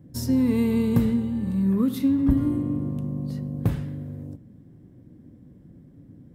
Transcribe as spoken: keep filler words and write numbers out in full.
See what you meant.